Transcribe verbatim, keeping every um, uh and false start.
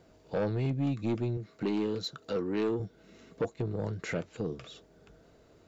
Or maybe giving players a real Pokemon trackers.